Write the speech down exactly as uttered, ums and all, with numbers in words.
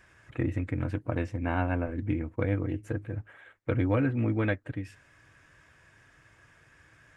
que dicen que no se parece nada a la del videojuego y etcétera. Pero igual es muy buena actriz.